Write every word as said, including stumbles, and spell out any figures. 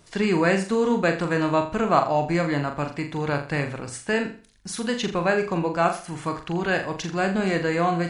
tri u Es-duru, Beethovenova prva objavljena partitura te vrste. Sudeći po velikom bogatstvu fakture, očigledno je da je on već